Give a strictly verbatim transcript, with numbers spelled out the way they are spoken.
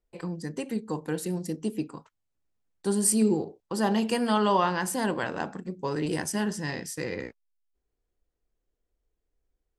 que es un científico, pero sí es un científico. Entonces sí, o sea, no es que no lo van a hacer, ¿verdad? Porque podría hacerse, se,